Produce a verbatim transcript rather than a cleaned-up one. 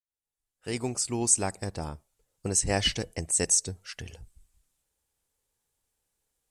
Regungslos lag er da, und es herrschte entsetzte Stille.